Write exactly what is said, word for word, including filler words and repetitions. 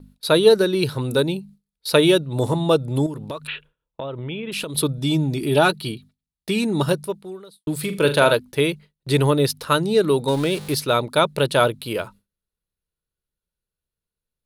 सैयद अली हमदनी, सैयद मुहम्मद नूर बख्श और मीर शमसुद्दीन इराकी तीन महत्वपूर्ण सूफ़ी प्रचारक थे जिन्होंने स्थानीय लोगों में इस्लाम का प्रचार किया।